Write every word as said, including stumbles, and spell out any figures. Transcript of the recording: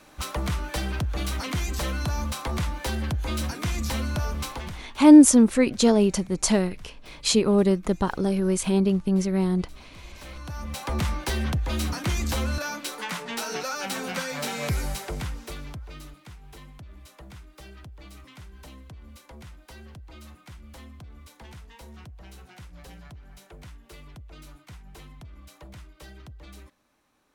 "Hand some fruit jelly to the Turk," she ordered the butler who was handing things around.